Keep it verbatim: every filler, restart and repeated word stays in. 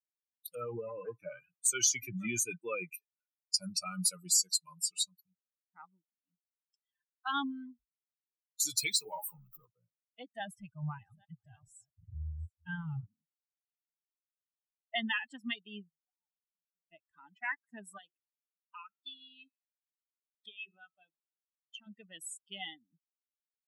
Oh, well, okay. So she could use it, like, ten times every six months or something? Probably. Um... Because it takes a while for them to grow back. It does take a while. It does. Um... And that just might be a contract, because, like, Aki gave up a chunk of his skin